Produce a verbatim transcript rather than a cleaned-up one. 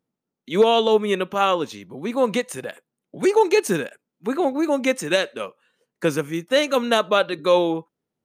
You all owe me an apology, but we're going to get to that. We're going to get to that. We're going we gonna get to that, though. Because if you think I'm not about to go